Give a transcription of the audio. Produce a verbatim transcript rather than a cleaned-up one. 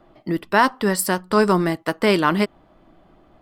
Nyt päättyessä toivomme, että teillä on hetki